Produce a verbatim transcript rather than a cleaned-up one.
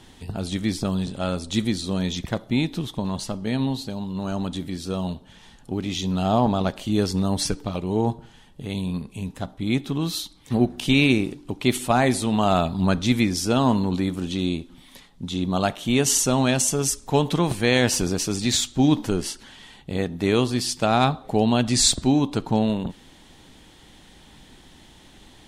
As divisões, as divisões de capítulos, como nós sabemos, não é uma divisão original. Malaquias não separou em, em capítulos. O que, o que faz uma, uma divisão no livro de, de Malaquias são essas controvérsias, essas disputas. É, Deus está com uma disputa com